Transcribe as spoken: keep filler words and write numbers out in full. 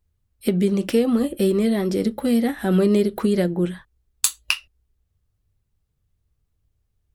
Ebinika emwe eine erangi erikwera hamwe n'erikwiragura.